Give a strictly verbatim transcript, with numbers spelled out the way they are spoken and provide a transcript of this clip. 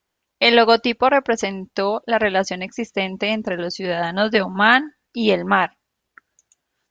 El logotipo representó la relación existente entre los ciudadanos de Omán y el mar.